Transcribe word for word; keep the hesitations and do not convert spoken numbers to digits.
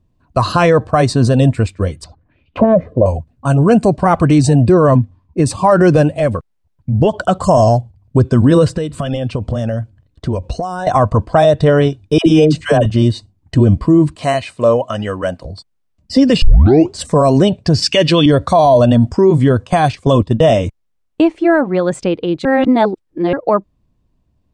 the higher prices and interest rates. Cash flow on rental properties in Durham is harder than ever. Book a call with the Real Estate Financial Planner to apply our proprietary eighty-eight strategies to improve cash flow on your rentals. See the notes for a link to schedule your call and improve your cash flow today. If you're a real estate agent or